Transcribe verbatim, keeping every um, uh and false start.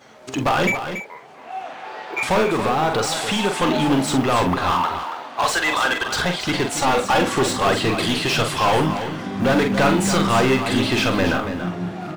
Überall. Folge war, dass viele von ihnen zum Glauben kamen. Außerdem eine beträchtliche Zahl einflussreicher griechischer Frauen und eine ganze Reihe griechischer Männer.